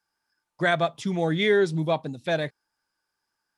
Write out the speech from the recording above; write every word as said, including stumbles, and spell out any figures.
grab up two more years, move up in the FedEx